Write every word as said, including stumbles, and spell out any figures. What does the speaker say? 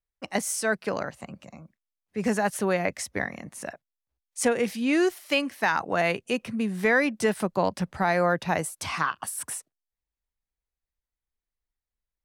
as circular thinking, because that's the way I experience it. So if you think that way, it can be very difficult to prioritize tasks.